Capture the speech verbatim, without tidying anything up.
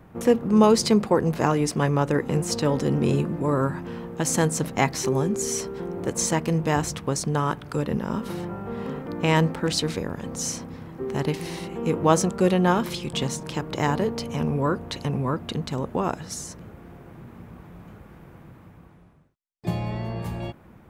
The most important values my mother instilled in me were a sense of excellence, that second best was not good enough, and perseverance, that if it wasn't good enough, you just kept at it and worked and worked until it was.